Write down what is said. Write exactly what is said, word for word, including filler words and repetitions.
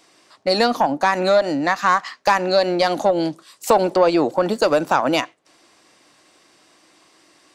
ในเรื่องของการเงินนะคะการเงินยังคงทรงตัวอยู่คนที่เกิดวันเสาร์เนี่ย